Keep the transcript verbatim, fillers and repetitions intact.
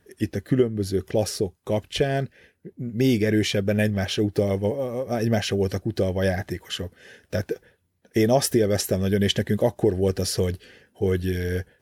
itt a különböző klasszok kapcsán még erősebben egymásra, utalva, egymásra voltak utalva a játékosok. Tehát én azt élveztem nagyon, és nekünk akkor volt az, hogy, hogy